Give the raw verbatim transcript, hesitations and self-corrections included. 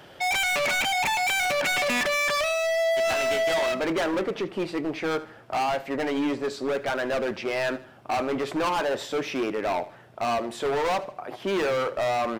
Get going. But again, look at your key signature uh, if you're going to use this lick on another jam, um, and just know how to associate it all. Um, so we're up here. Um,